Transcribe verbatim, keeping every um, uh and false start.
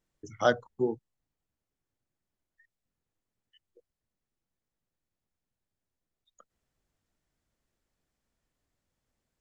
يضحكوا.